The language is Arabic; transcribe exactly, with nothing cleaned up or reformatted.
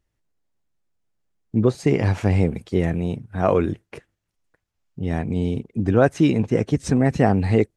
بصي هفهمك، يعني هقولك. يعني دلوقتي انت اكيد سمعتي عن هيك